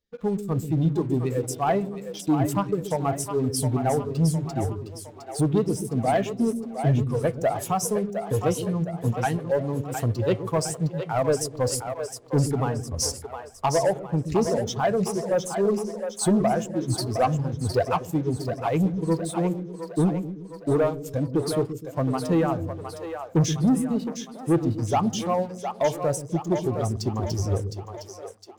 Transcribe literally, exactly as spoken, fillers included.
Punkt von Finito B W L zwei stehen Fachinformationen zu genau diesen Themen. So geht es zum Beispiel um die korrekte Erfassung, Berechnung und Einordnung von Direktkosten, Arbeitskosten und Gemeinkosten. Aber auch konkrete Entscheidungssituationen, zum Beispiel im Zusammenhang mit der Abwägung der Eigenproduktion und oder Fremdbezug von Materialien. Und schließlich wird die Gesamtschau auf das Kulturprogramm thematisiert.